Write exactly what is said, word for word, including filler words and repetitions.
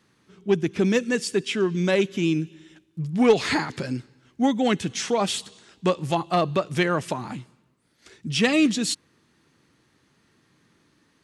with the commitments that you're making will happen. We're going to trust but, uh, but verify. James is